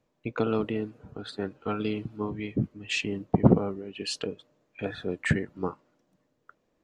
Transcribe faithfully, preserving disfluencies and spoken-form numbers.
Nickelodeon was an early movie machine before registered as a trademark.